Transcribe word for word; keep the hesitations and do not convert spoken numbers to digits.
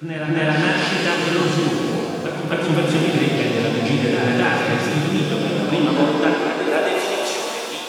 Nella, nella nascita dello sviluppo, la conversione greca della vigilia della data è istituito per la prima volta la definizione